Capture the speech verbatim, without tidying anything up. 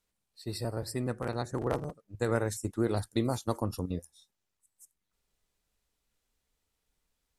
Si se rescinde por el asegurado, debe restituir las primas no consumidas.